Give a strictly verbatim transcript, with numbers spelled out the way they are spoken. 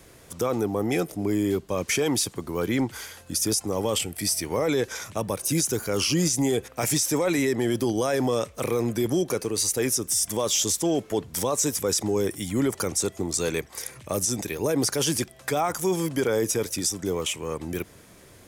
В данный момент мы пообщаемся, поговорим, естественно, о вашем фестивале, об артистах, о жизни. О фестивале я имею в виду Лайма Рандеву, который состоится с двадцать шестого по двадцать восьмое июля в концертном зале Адзинтри. Лайма, скажите, как вы выбираете артистов для вашего мероприятия?